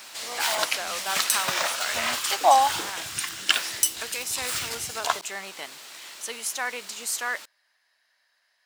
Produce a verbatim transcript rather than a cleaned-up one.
Yeah, so that's how we started. Cool. Yeah. Okay, so tell us about the journey then. So you started, did you start